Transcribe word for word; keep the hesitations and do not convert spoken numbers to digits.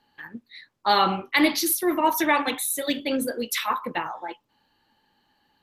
Um, and it just revolves around like silly things that we talk about, like